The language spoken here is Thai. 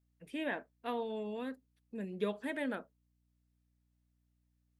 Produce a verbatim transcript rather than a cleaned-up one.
ที่แบบเอาเหมือนยกให้เป็นแบบ